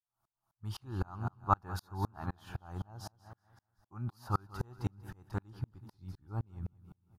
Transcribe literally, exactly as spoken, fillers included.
Michel Lang war der Sohn eines Schreiners und sollte den väterlichen Betrieb übernehmen.